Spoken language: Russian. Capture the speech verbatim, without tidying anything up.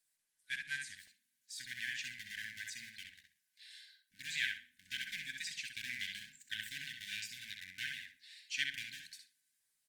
Альтернатив. Сегодня вечером поговорим о теме только. Друзья, в далеком две тысячи втором году в Калифорнии была основана компания, чей продукт